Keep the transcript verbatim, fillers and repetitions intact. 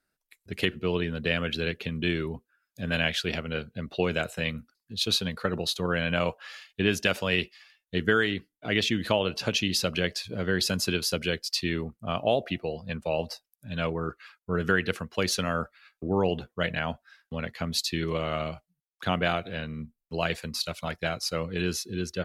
the capability and the damage that it can do, and then actually having to employ that thing. It's just an incredible story. And I know it is definitely a very, I guess you would call it a touchy subject, a very sensitive subject to uh, all people involved. I know we're we're in a very different place in our world right now when it comes to uh, combat and life and stuff like that. So it is it is definitely